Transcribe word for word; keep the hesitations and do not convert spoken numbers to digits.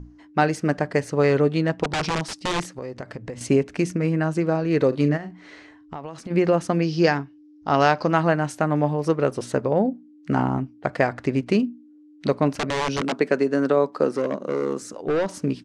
Mali sme také svoje rodinné pobožnosti, svoje také besiedky sme ich nazývali, rodinné. A vlastne viedla som ich ja. Ale ako náhle nás Stano mohol zobrať so sebou na také aktivity, dokonca bol, že napríklad jeden rok z, z osem